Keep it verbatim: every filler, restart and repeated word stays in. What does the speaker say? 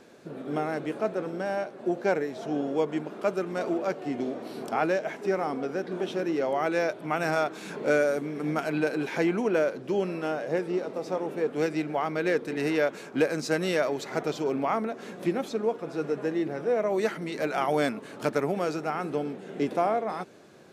بقدر ما أكرس وبقدر ما أؤكد على احترام الذات البشرية وعلى معناها الحيلولة دون هذه التصرفات وهذه المعاملات اللي هي لا إنسانية أو حتى سوء المعاملة. في نفس الوقت زاد الدليل هذا راهو يحمي الأعوان، خاطر هما زاد عندهم إطار